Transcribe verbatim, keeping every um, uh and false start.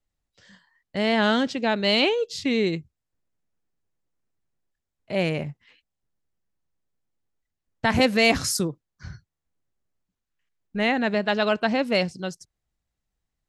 É, antigamente, é, tá reverso, né? Na verdade, agora tá reverso. Nós